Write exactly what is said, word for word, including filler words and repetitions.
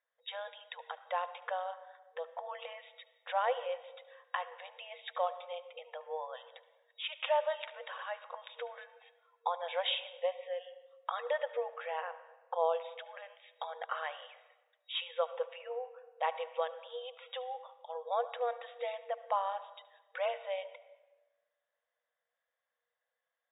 journey to Antarctica, the coolest, driest, and windiest continent in the world. She traveled with high school students on a Russian vessel under the program called Students on Ice. She is of the view that if one needs to or want to understand the past, present,